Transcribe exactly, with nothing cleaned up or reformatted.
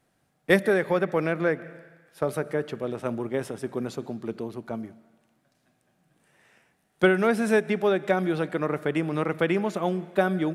Este dejó de ponerle salsa ketchup a las hamburguesas y con eso completó su cambio. Pero no es ese tipo de cambios al que nos referimos. Nos referimos a un cambio,